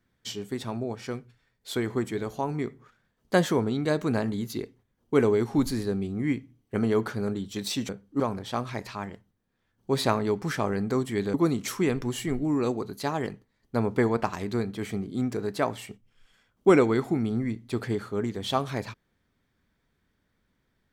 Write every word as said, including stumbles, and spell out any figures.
是非常陌生，所以会觉得荒谬。但是我们应该不难理解，为了维护自己的名誉，人们有可能理直气壮地伤害他人。我想有不少人都觉得，如果你出言不逊，侮辱了我的家人，那么被我打一顿就是你应得的教训。为了维护名誉，就可以合理的伤害他。